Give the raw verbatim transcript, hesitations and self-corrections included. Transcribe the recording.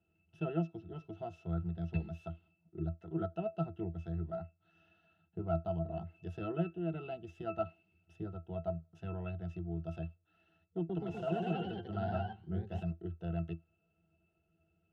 Se on joskus, joskus hassua, että miten Suomessa yllättä, yllättävät tahot julkaisee hyvää, hyvää tavaraa. Ja se on, löytyy edelleenkin sieltä, sieltä tuota Seuralehden sivulta se juttu, missä on esitettynä ja Mykkäsen yhteydenpito.